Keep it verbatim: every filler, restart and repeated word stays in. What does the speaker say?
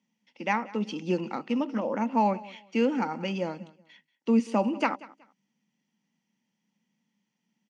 Thì đó, tôi chỉ dừng ở cái mức độ đó thôi, chứ hả bây giờ tôi sống chọn